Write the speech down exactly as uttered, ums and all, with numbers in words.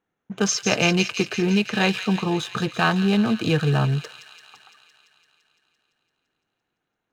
Das Vereinigte Königreich von Großbritannien und Irland.